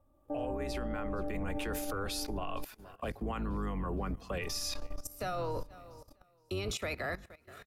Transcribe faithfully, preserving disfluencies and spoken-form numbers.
always remember being like your first love, like one room or one place? So Ian Schrager,